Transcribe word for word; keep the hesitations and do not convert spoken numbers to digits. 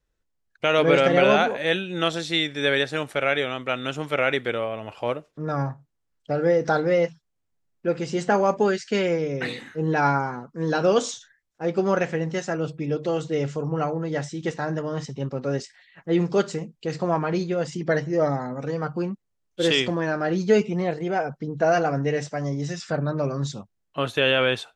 Claro, Lo que pero en estaría verdad guapo, él no sé si debería ser un Ferrari o no. En plan, no es un Ferrari, pero a lo mejor. no, tal vez, tal vez. Lo que sí está guapo es que en la, en la dos hay como referencias a los pilotos de Fórmula uno y así que estaban de moda en ese tiempo. Entonces, hay un coche que es como amarillo, así parecido a Rayo McQueen, pero es Sí. como en amarillo y tiene arriba pintada la bandera de España y ese es Fernando Alonso. Hostia, ya ves.